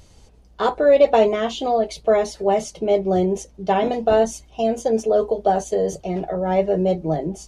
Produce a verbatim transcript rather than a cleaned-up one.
Operated by National Express West Midlands, Diamond Bus, Hanson's Local Buses and Arriva Midlands.